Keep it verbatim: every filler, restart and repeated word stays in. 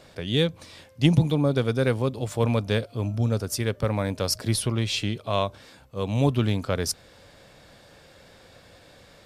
E, din punctul meu de vedere, văd o formă de îmbunătățire permanentă a scrisului și a modului în care